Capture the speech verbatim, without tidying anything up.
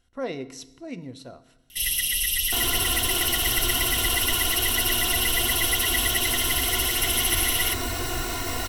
Pray explain yourself.